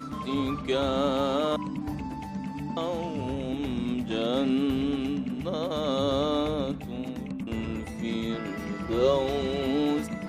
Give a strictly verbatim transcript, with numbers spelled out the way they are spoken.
جنات الفردوس